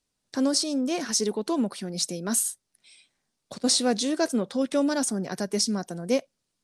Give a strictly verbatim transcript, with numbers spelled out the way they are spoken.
楽しんで走ることを目標にしています。今年はじゅうがつの東京マラソンに当たってしまったので、